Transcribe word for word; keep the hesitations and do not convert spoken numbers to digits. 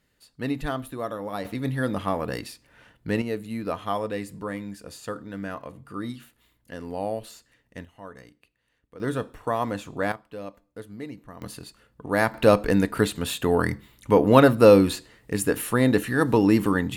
Many times throughout our life, even here in the holidays, many of you, the holidays brings a certain amount of grief and loss and heartache. But there's a promise wrapped up, there's many promises wrapped up in the Christmas story. But one of those is that, friend, if you're a believer in